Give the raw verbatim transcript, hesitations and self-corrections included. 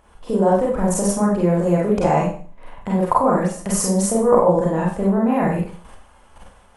He loved the princess more dearly every day, and of course, as soon as they were old enough, they were married.